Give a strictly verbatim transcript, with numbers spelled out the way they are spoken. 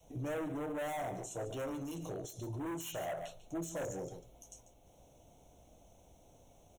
Merry Go Round, for Gary Nichols, do Groove Shark, por favor.